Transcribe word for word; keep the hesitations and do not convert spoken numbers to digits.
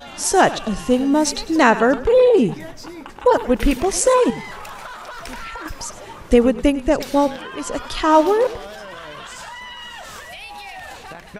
Such a thing must never be. What would people say? Perhaps they would think that Walt is a coward?